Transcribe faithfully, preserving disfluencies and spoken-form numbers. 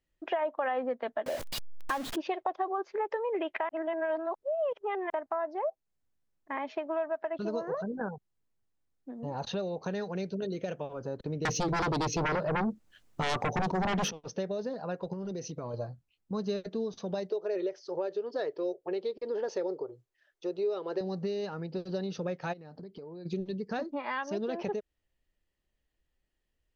Try করাই যেতে পারে। আর কিসের কথা বলছিলে তুমি? রিকার পাওয়া যায় সেগুলোর ব্যাপারে কি বলবো? হ্যাঁ, আসলে ওখানে অনেক ধরনের লিকার পাওয়া যায়, তুমি দেশি বলো বিদেশি বলো, এবং কখনো কখনো একটু সস্তায় পাওয়া যায়, আবার কখনো কখনো বেশি পাওয়া যায়। এবং যেহেতু সবাই তো ওখানে রিল্যাক্স হওয়ার জন্য যায়, তো অনেকেই কিন্তু সেটা সেবন করে। যদিও আমাদের মধ্যে আমি তো জানি সবাই খায় না, তবে কেউ একজন যদি খায় সেগুলো খেতে